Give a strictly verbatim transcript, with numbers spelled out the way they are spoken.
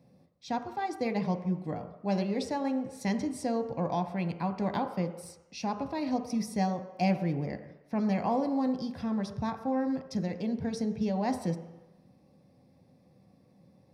Shopify is there to help you grow. Whether you're selling scented soap or offering outdoor outfits, Shopify helps you sell everywhere. From their all-in-one e-commerce platform to their in-person P O S system.